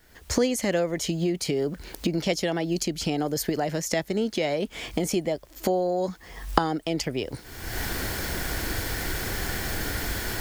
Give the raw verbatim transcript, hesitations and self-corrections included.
please head over to YouTube. You can catch it on my YouTube channel, The Sweet Life of Stephanie J, and see the full um, interview.